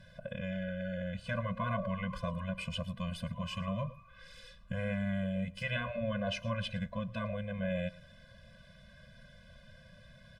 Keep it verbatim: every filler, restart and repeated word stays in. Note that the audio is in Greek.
Ε, χαίρομαι πάρα πολύ που θα δουλέψω σε αυτό το ιστορικό σύλλογο. Ε, κύρια μου ενασχόληση και ειδικότητά μου είναι με